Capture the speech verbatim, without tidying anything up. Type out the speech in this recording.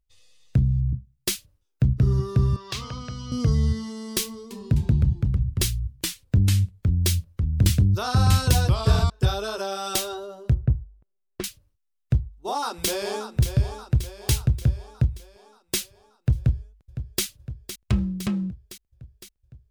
Why, man?